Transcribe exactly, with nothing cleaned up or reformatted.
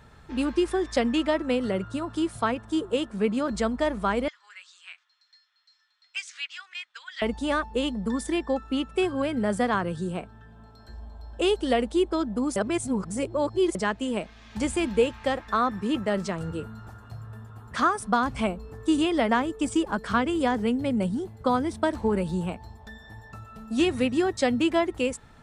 Beautiful Chandigarh में लड़कियों की फाइट की एक वीडियो जमकर वायरल हो रही है। इस वीडियो में दो लड़कियां एक दूसरे को पीटते हुए नजर आ रही है। एक लड़की तो दूसरे से गिर जाती है, जिसे देखकर आप भी डर जाएंगे। खास बात है कि ये लड़ाई किसी अखाड़े या रिंग में नहीं, कॉलेज पर हो रही है। ये वीडियो चंडीगढ़ के